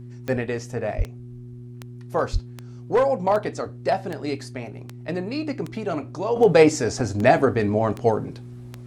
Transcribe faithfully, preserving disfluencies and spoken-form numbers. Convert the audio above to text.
than it is today. First, world markets are definitely expanding, and the need to compete on a global basis has never been more important.